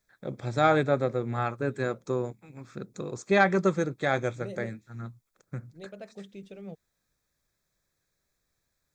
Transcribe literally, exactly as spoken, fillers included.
फंसा देता था तो मारते थे। अब तो फिर तो उसके आगे तो फिर क्या कर नहीं सकता है नहीं इंसान अब। नहीं, पता कुछ टीचरों में